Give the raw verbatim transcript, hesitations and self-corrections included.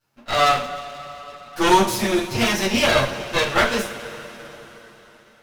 uh, go to Tanzania, the represent